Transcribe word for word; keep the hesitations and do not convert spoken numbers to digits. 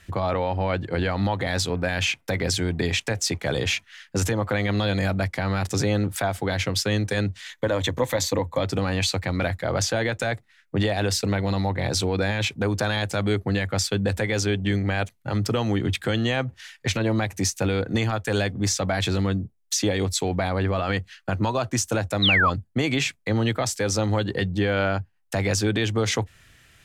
arról, hogy, hogy a magázódás, tegeződés, tetszikelés. Ez a témakör engem nagyon érdekel, mert az én felfogásom szerint én például, hogyha professzorokkal, tudományos szakemberekkel beszélgetek, ugye először megvan a magázódás, de utána általában ők mondják azt, hogy de tegeződjünk, mert nem tudom, úgy, úgy könnyebb, és nagyon megtisztelő. Néha tényleg visszabácsozom, hogy szia, Jocóbá, vagy valami, mert maga a tiszteletem megvan. Mégis én mondjuk azt érzem, hogy egy tegeződésből sok